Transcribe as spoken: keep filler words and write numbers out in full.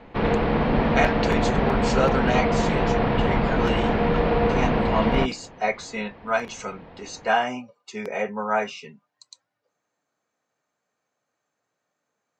Attitudes towards Southern accents, particularly Cantonese accent, range from disdain to admiration.